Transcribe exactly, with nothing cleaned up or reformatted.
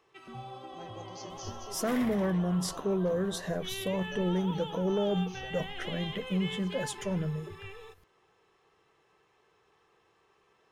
Some Mormon scholars have sought to link the Kolob doctrine to ancient astronomy.